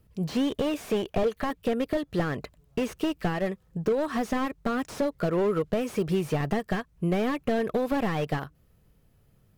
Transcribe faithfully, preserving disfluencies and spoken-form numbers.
जी ए C L का chemical plant, इसके कारण दो हज़ार पाँच सौ करोड़ रुपए से भी ज्यादा का नया टर्नओवर आएगा।